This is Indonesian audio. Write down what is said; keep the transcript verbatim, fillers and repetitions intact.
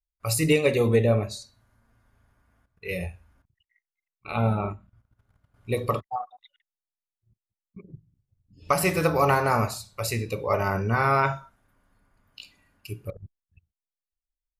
pasti dia nggak jauh beda mas. Iya. Ah, leg pertama pasti tetap Onana mas, pasti tetap Onana. Kiper